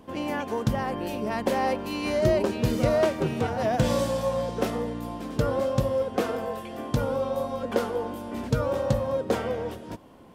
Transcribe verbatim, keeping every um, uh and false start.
Me I go die, I die, yeah, yeah, yeah.